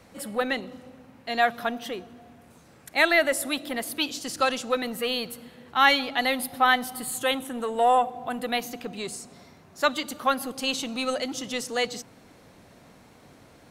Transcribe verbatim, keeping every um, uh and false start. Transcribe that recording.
Women in our country. Earlier this week, in a speech to Scottish Women's Aid, I announced plans to strengthen the law on domestic abuse. Subject to consultation, we will introduce legislation